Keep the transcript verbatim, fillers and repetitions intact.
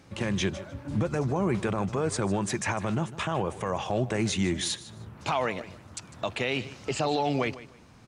engine, but they're worried that Alberto wants it to have enough power for a whole day's use. Powering it. Okay, it's a long way